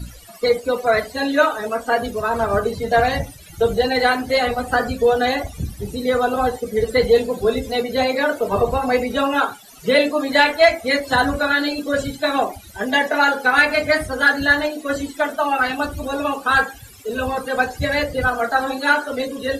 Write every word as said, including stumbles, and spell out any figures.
Stage के ऊपर action लियो। अहमद सादी पुराना रॉडी शीटर है, सब जने जानते हैं अहमद सादी कौन है, इसीलिए बोलो इसको फिर से जेल को पुलिस ने भिजाएगा तो भरोसा मैं भिजाऊंगा। जेल को भिजा के केस चालू कराने की कोशिश करो, अंडर ट्रायल करा के केस सजा दिलाने की कोशिश करता हूँ। और अहमद को बोल रहा हूँ खास इन लोगों से बच के रहे, तेरा मर्डर होगा तो मैं तू जेल